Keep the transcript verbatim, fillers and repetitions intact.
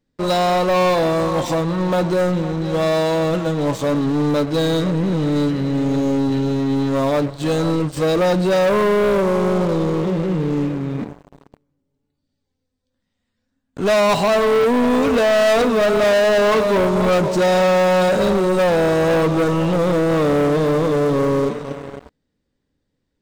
على محمد وآل محمد وعجل فرجهم لا حول ولا قوة إلا بالله